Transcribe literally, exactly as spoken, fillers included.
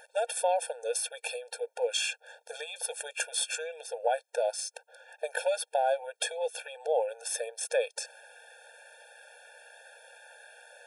Not far from this we came to a bush, the leaves of which were strewn with a white dust, and close by were two or three more in the same state.